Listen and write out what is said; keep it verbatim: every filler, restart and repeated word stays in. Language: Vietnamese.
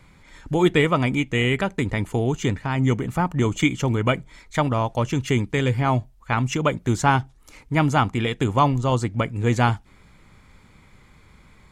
Bộ Y tế và ngành y tế các tỉnh, thành phố triển khai nhiều biện pháp điều trị cho người bệnh, trong đó có chương trình telehealth, khám chữa bệnh từ xa, nhằm giảm tỷ lệ tử vong do dịch bệnh gây ra.